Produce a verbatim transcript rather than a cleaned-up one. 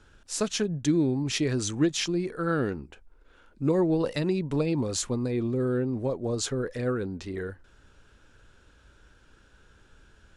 Such a doom she has richly earned, nor will any blame us when they learn what was her errand here.